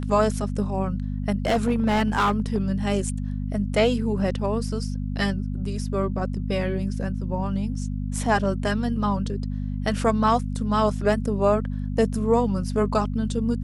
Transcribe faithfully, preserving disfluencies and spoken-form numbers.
voice of the horn, and every man armed him in haste. And they who had horses, and these were but the bearings and the warnings, saddled them and mounted. And from mouth to mouth went the word that the Romans were gotten into